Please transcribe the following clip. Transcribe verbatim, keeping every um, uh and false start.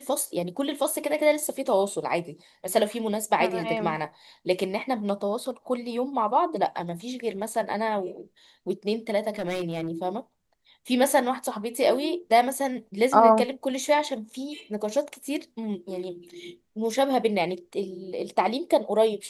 الفصل، يعني كل الفصل كده كده لسه في تواصل عادي، مثلا لو في مناسبة عادي تمام. هتجمعنا. لكن احنا بنتواصل كل يوم مع بعض لا، ما فيش غير مثلا انا و... واتنين تلاتة كمان يعني، فاهمة؟ في مثلا واحدة صاحبتي قوي ده مثلا لازم اه. نتكلم كل شوية عشان في نقاشات كتير م- يعني مشابهة بينا، يعني الت- التعليم كان قريب